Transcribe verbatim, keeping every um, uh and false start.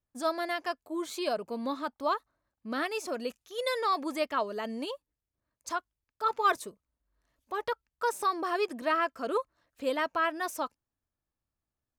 जमानाका कुर्सीहरूको महत्त्व मानिसहरूले किन नबुझेका होलान् नि? छक्क पर्छु। पटक्क सम्भावित ग्राहकहरू फेला पार्न सक्